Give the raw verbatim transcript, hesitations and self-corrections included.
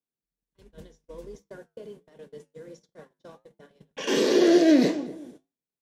I'm going to slowly start getting better. This serious scratch off Italian.